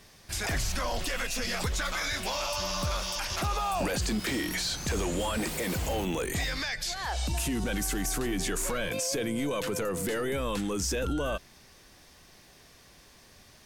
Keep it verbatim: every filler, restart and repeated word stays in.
Sex gon' give it to you, which I really want. Come on. Rest in peace to the one and only D M X. Cube ninety-three point three is your friend, setting you up with our very own Lizette Love.